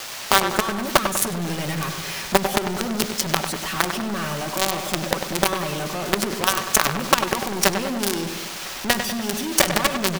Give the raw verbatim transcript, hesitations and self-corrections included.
ตอนก็น้ำตาซึมเลยนะคะบางคนก็หยิบฉบับสุดท้ายขึ้นมาแล้วก็คงอดไม่ได้แล้วก็รู้สึกว่าจากนี้ไปก็คงจะไม่มีนาทีที่จะได้มา